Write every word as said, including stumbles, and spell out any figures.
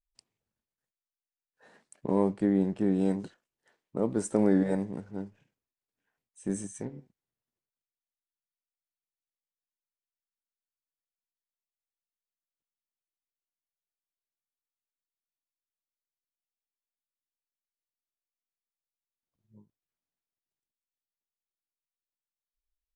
Oh, qué bien, qué bien. No, pues está muy bien. Ajá. Sí, sí, sí.